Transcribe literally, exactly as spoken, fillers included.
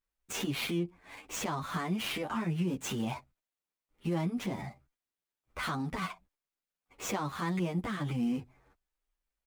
启诗小寒十二月节。元稹，唐代。小寒连大吕，